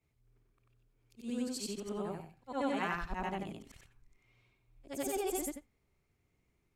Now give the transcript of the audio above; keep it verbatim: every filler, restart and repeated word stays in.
E o título é Olhar para Dentro.